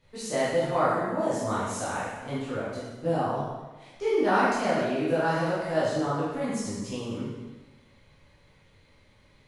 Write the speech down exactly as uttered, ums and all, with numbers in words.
said that Harvard was my side, interrupted Belle. Didn't I tell you that I have a cousin on the Princeton team?